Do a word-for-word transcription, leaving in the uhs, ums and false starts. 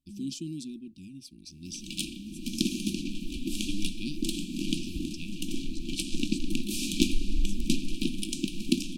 The first one was all about dinosaurs, and this is yeah.